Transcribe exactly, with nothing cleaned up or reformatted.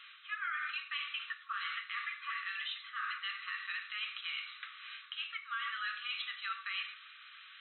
Here are a few basic supplies that every pet owner should have in their pet first aid kit. Keep in mind the location of your face